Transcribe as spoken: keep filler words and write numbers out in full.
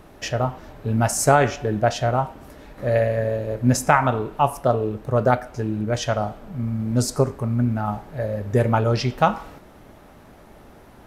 البشرة، المساج للبشرة. بنستعمل افضل برودكت للبشرة، نذكركم منها ديرمالوجيكا.